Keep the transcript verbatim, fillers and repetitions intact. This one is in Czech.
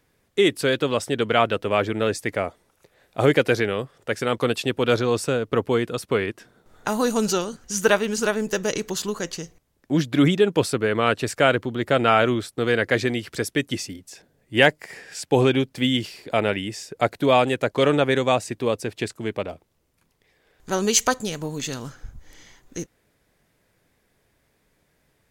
I co je to vlastně dobrá datová žurnalistika. Ahoj Kateřino, tak se nám konečně podařilo se propojit a spojit. Ahoj Honzo, zdravím, zdravím tebe i posluchače. Už druhý den po sobě má Česká republika nárůst nově nakažených přes pět tisíc. Jak z pohledu tvých analýz aktuálně ta koronavirová situace v Česku vypadá? Velmi špatně, bohužel.